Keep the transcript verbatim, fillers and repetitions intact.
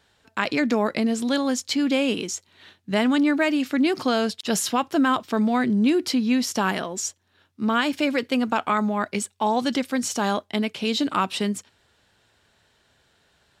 at your door in as little as two days. Then when you're ready for new clothes, just swap them out for more new-to-you styles. My favorite thing about Armoire is all the different style and occasion options